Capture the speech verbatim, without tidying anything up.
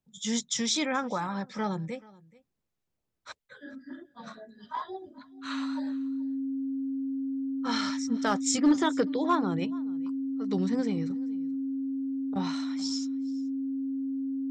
주, 주시를 한 거야. 아, 불안한데? 아, 진짜 지금 생각해도 또 화나네? 너무 생생해서. 와, 씨.